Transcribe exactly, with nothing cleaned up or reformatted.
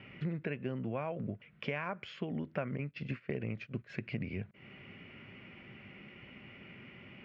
entregando algo que é absolutamente diferente do que você queria.